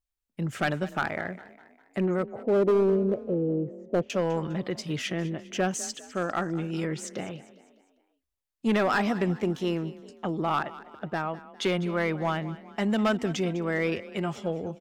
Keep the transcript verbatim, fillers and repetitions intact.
in front of the fire and recording a special meditation just for our New Year's Day. You know, I have been thinking a lot about January first and the month of January in a whole,